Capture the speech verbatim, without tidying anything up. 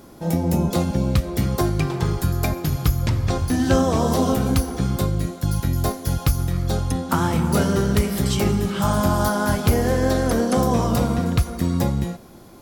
Lord, I will lift you higher.